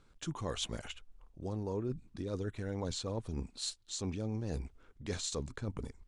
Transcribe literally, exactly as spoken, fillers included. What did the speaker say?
Two cars smashed, one loaded, the other carrying myself and s some young men, guests of the company.